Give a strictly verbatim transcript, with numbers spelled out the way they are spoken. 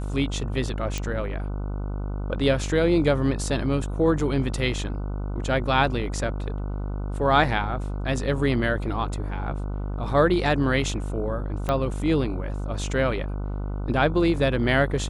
fleet should visit Australia. But the Australian government sent a most cordial invitation, which I gladly accepted, for I have, as every American ought to have, a hearty admiration for and fellow feeling with Australia, and I believe that America should